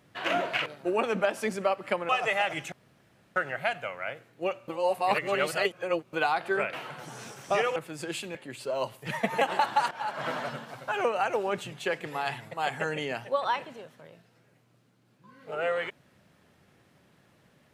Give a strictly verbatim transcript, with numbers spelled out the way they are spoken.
Well, one of the best things about becoming Why'd they have you turn, turn your head, though, right? What, well, if I what do you say? The doctor? Right. You know, a physician yourself. I don't. I don't want you checking my my hernia. Well, I could do it for you. Well, there we go.